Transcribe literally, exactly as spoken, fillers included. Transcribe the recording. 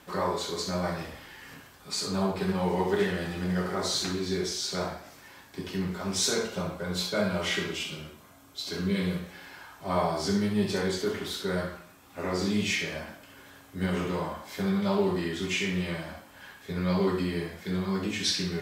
Калус в основании науки нового времени, именно как раз в связи с таким концептом, принципиально ошибочным, стремлением а, заменить аристотельское различие между феноменологией, изучением феноменологии, феноменологическими